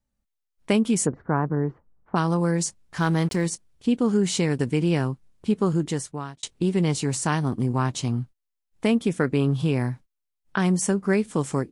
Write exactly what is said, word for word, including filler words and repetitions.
Thank you subscribers, followers, commenters, people who share the video, people who just watch, even as you're silently watching. Thank you for being here. I'm so grateful for